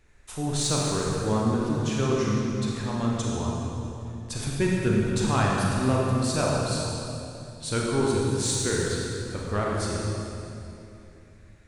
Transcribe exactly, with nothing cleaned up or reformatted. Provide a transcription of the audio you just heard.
For suffereth one little children to come unto one, to forbid them betimes to love themselves, so causeth the spirit of gravity.